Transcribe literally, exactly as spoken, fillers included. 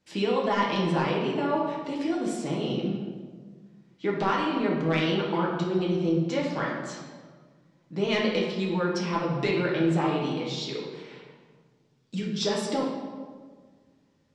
feel that anxiety though, they feel the same. Your body and your brain aren't doing anything different than if you were to have a bigger anxiety issue. You just don't